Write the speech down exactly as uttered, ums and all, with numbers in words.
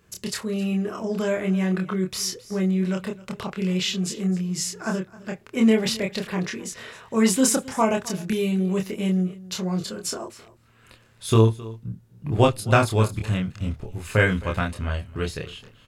between older and younger groups when you look at the populations in these other, like in their respective countries? Or is this a product of being within Toronto itself? So what that's what became impo- very important in my research.